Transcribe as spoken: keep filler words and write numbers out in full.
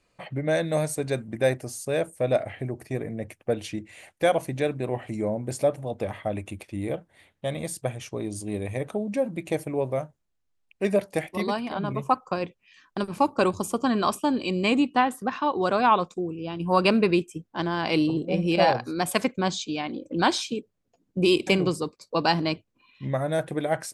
بما انه هسه جد بداية الصيف، فلا حلو كثير انك تبلشي. بتعرفي جربي روحي يوم بس لا تضغطي على حالك كثير، يعني اسبحي شوي صغيرة هيك وجربي كيف الوضع. اذا ارتحتي والله انا بتكملي. بفكر انا بفكر وخاصة ان اصلا النادي بتاع السباحة ورايا على طول، يعني هو جنب بيتي انا طب ال... هي ممتاز. مسافة مشي، يعني المشي دقيقتين حلو. بالظبط وابقى هناك. معناته بالعكس